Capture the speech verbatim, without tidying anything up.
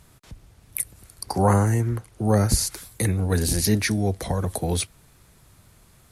Grime, rust, and residual particles